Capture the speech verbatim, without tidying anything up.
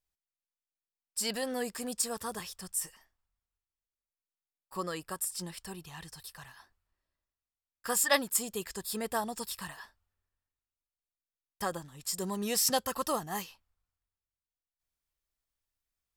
自分の行く道はただ一つ。このイカツチの一人である時から、頭についていくと決めたあの時から、ただの一度も見失ったことはない。